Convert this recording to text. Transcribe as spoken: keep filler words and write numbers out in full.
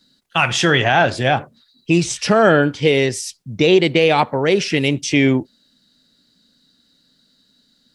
I'm sure he has. Yeah. He's turned his day-to-day operation into